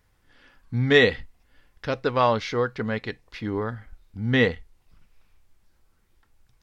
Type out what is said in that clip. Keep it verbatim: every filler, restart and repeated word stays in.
Me. Cut the vowel short to make it pure. Me.